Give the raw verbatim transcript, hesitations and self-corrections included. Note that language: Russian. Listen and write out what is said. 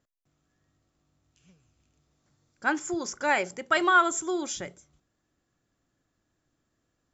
конфуз кайф ты поймала слушать